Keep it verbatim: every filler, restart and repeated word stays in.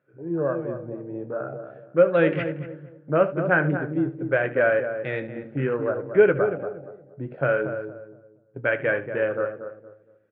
You always need me about. But like most of the time, he defeats the bad guy, and you feel like good about it because the bad guy's dead. Or